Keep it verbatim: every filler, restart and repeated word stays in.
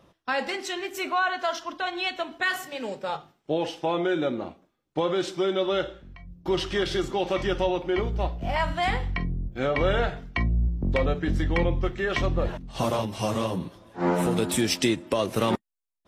A e din që një cigare ta shkurton jetën pesë minuta. Po është familjen na. Po veç thënë edhe kush kesh i zgota tjetë dhjetë minuta. Edhe? Edhe? Do në pi cigarën të kesh atë. Haram, haram. Fonde ty shtit balt ram.